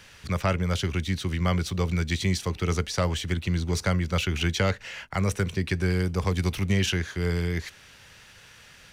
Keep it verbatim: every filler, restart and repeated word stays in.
na farmie naszych rodziców i mamy cudowne dzieciństwo, które zapisało się wielkimi zgłoskami w naszych życiach, a następnie, kiedy dochodzi do trudniejszych